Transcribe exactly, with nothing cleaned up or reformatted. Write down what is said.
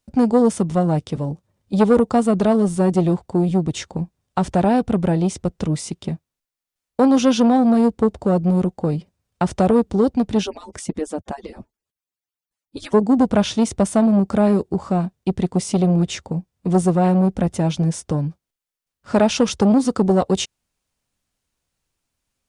голос обволакивал, его рука задрала сзади легкую юбочку, а вторая пробрались под трусики. Он уже сжимал мою попку одной рукой, а второй плотно прижимал к себе за талию. Его губы прошлись по самому краю уха и прикусили мочку, вызывая мой протяжный стон. Хорошо, что музыка была очень